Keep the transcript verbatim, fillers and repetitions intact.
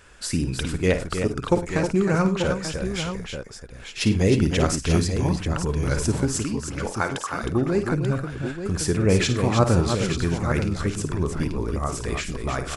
seemed to forget that the cook has neuralgia, said She may be just dozing off into a merciful sleep, and your outcry will waken her. Consideration for others should be the guiding principle of people in our station of life.